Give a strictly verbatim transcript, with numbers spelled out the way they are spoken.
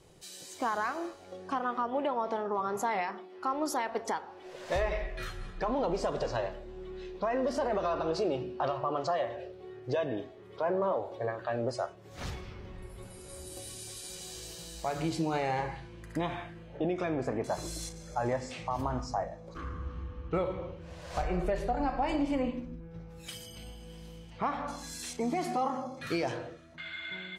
Sekarang, karena kamu udah ngotorin ruangan saya, kamu saya pecat. Eh, kamu nggak bisa pecat saya. Klien besar yang bakal datang ke sini adalah paman saya. Jadi, klien mau kenal klien besar. Pagi semua ya. Nah, ini klien besar kita, alias paman saya. Loh, Pak investor ngapain di sini? Hah? Investor? Iya.